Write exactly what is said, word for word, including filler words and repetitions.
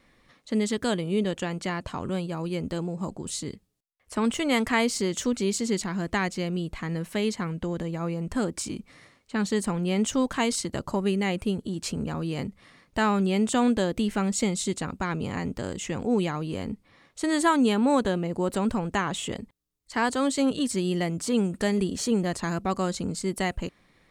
甚至是各领域的专家讨论谣言的幕后故事。从去年开始，出击事实查核大揭秘谈了非常多的谣言特辑，像是从年初开始的 COVID 十九 疫情谣言，到年中的地方县市长罢免案的选务谣言，甚至到年末的美国总统大选，查核中心一直以冷静跟理性的查核报告形式在陪